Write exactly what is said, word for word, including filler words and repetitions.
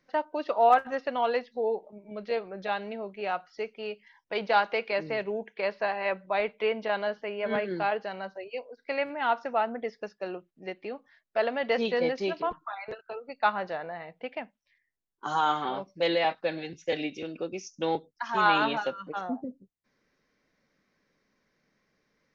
अच्छा, कुछ और जैसे नॉलेज हो मुझे जाननी होगी आपसे कि भाई जाते कैसे हैं, हम्म रूट कैसा है, बाई ट्रेन जाना सही है, बाई हम्म, कार जाना सही है, उसके लिए मैं आपसे बाद में डिस्कस कर लू- लेती हूँ। पहले मैं ठीक है डेस्टिनेशन ठीक है। फाइनल करूँ कि कहाँ जाना है, ठीक है। हाँ हाँ, ओके। पहले आप कन्विंस कर लीजिए उनको कि स्नो ही हाँ नहीं है हाँ सब कुछ। हाँ।